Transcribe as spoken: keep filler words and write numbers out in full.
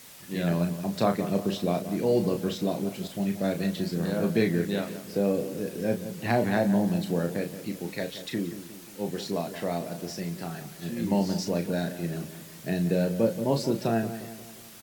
You yeah. know, and I'm talking upper slot, the old upper slot, which was twenty-five inches or, yeah. or bigger. Yeah. So I have had moments where I've had people catch two over slot trout at the same time, and moments like that, you know. And uh, but most of the time,